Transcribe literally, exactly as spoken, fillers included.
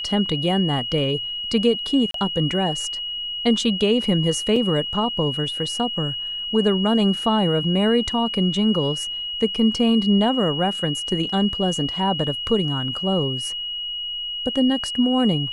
attempt again that day to get Keith up and dressed, and she gave him his favorite popovers for supper with a running fire of merry talk and jingles that contained never a reference to the unpleasant habit of putting on clothes. But the next morning